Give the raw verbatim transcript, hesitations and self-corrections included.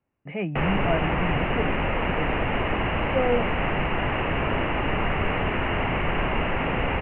Hey, you are so